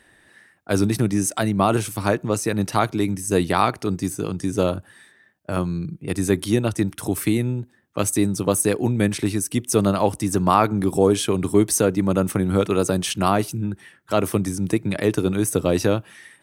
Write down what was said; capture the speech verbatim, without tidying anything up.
Also nicht nur dieses animalische Verhalten, was sie an den Tag legen, dieser Jagd und diese und dieser, ähm, ja, dieser Gier nach den Trophäen, was denen sowas sehr Unmenschliches gibt, sondern auch diese Magengeräusche und Rülpser, die man dann von ihm hört oder sein Schnarchen, gerade von diesem dicken, älteren Österreicher.